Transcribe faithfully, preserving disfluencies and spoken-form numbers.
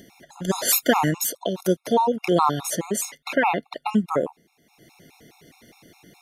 The stance of the tall glasses cracked and broke.